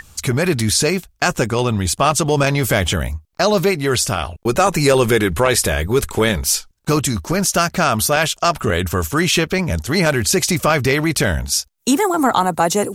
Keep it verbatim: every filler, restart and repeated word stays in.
committed to safe, ethical, and responsible manufacturing. Elevate your style without the elevated price tag with Quince. Go to quince.com slash upgrade for free shipping and three sixty-five day returns. Even when we're on a budget,